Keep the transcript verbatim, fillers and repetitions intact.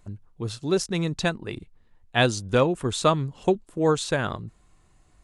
was listening intently, as though for some hoped-for sound.